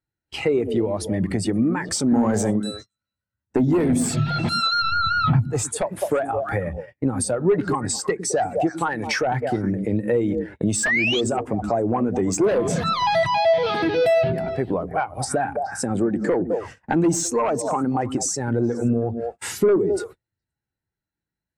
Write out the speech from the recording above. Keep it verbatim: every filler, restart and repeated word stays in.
key, if you ask me, because you're maximising the use of this top fret up here. You know, so it really kind of sticks out. If you're playing a track in, in E and you suddenly whiz up and play one of these lids, you know, people are like, wow, what's that? That sounds really cool. And these slides kind of make it sound a little more fluid.